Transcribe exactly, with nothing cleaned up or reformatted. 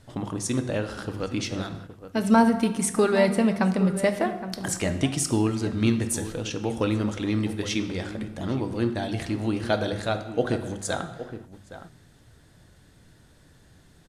אנחנו מכניסים את הערך החברתי שלנו. אז מה זה טיקי סקול בעצם? הקמתם בית ספר? אז כן, טיקי סקול זה מין בית ספר שבו חולים ומחלימים נפגשים ביחד איתנו ועוברים תהליך ליווי אחד על אחד או כקבוצה.